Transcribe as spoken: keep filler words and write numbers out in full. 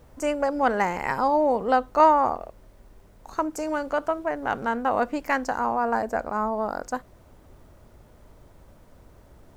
จริงไปหมดแล้วแล้วก็ความจริงมันก็ต้องเป็นแบบนั้นแต่ว่าพี่กันจะเอาอะไรจากเราอะจะ